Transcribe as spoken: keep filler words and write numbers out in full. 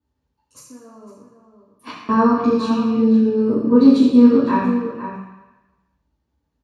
How did you, what did you do after?